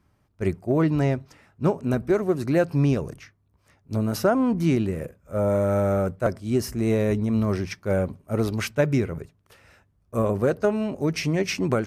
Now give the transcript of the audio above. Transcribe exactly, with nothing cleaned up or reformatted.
прикольные. Ну, на первый взгляд, мелочь. Но на самом деле, э, так, если немножечко размасштабировать, э, в этом очень-очень большой